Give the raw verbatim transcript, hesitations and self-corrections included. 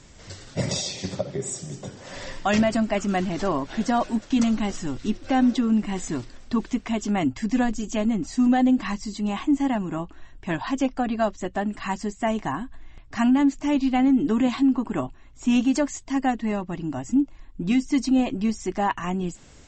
열심히 하겠습니다. 얼마 전까지만 해도 그저 웃기는 가수, 입담 좋은 가수, 독특하지만 두드러지지 않은 수많은 가수 중에 한 사람으로 별 화제거리가 없었던 가수 싸이가 강남스타일이라는 노래 한 곡으로 세계적 스타가 되어버린 것은 뉴스 중에 뉴스가 아닐